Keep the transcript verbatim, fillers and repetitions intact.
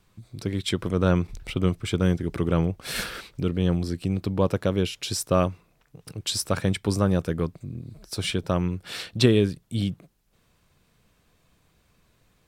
tak jak ci opowiadałem, wszedłem w posiadanie tego programu do robienia muzyki, no to była taka, wiesz, czysta, czysta chęć poznania tego, co się tam dzieje i